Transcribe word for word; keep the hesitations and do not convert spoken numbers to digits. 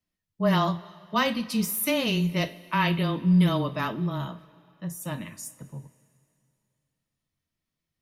Well, why did you say that I don't know about love? The sun asked the boy.